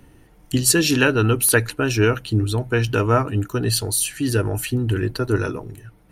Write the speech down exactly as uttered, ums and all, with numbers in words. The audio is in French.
Il s'agit là d'un obstacle majeur qui nous empêche d'avoir une connaissance suffisamment fine de l'état de la langue.